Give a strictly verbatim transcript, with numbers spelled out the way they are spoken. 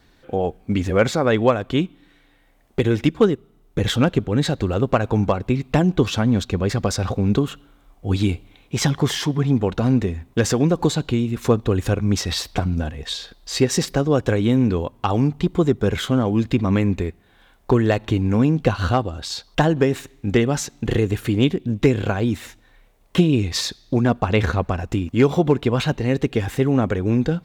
o viceversa, da igual aquí, pero el tipo de persona que pones a tu lado para compartir tantos años que vais a pasar juntos, oye, es algo súper importante. La segunda cosa que hice fue actualizar mis estándares. Si has estado atrayendo a un tipo de persona últimamente con la que no encajabas, tal vez debas redefinir de raíz qué es una pareja para ti. Y ojo, porque vas a tenerte que hacer una pregunta